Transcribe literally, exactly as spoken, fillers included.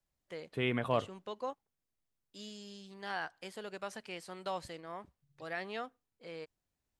Te Sí, mejor. flasheó un poco. Y nada, eso lo que pasa es que son doce, ¿no? Por año.